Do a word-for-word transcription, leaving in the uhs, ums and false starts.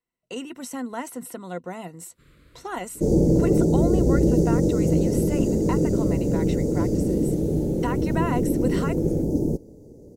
eighty percent less than similar brands. Plus, Quince only works with factories that use safe and ethical manufacturing practices. Pack your bags with high...